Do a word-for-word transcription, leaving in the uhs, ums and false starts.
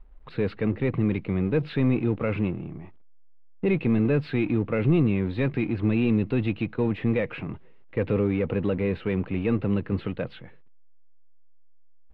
с конкретными рекомендациями и упражнениями. Рекомендации и упражнения взяты из моей методики Coaching Action, которую я предлагаю своим клиентам на консультациях.